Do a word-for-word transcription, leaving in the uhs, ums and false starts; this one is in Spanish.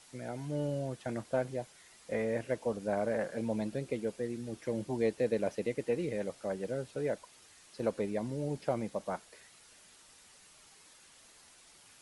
Me da mucha nostalgia es recordar eh, el momento en que yo pedí mucho un juguete de la serie que te dije, de los Caballeros del Zodiaco. Se lo pedía mucho a mi papá.